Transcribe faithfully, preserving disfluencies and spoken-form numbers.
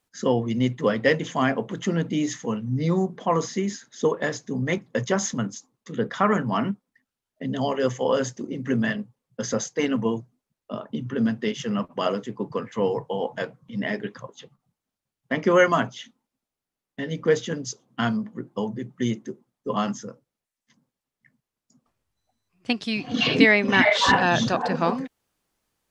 So we need to identify opportunities for new policies so as to make adjustments to the current one in order for us to implement a sustainable uh, implementation of biological control or ag in agriculture. Thank you very much. Any questions, I'm I'll be pleased to, to answer. Thank you very much, uh, Doctor Hong.